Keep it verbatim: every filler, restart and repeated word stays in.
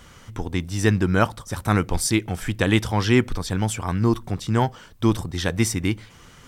pour des dizaines de meurtres. Certains le pensaient en fuite à l'étranger, potentiellement sur un autre continent, d'autres déjà décédés.